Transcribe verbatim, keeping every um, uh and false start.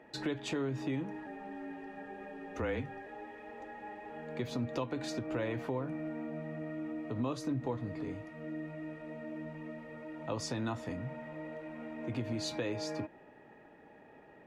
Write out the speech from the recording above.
scripture with you, pray, give some topics to pray for, but most importantly, I will say nothing to give you space to